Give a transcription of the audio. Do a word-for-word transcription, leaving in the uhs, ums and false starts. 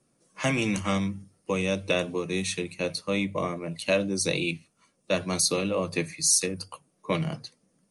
همین هم باید درباره شرکت‌هایی با عملکرد ضعیف در مسائل عاطفی صدق کند.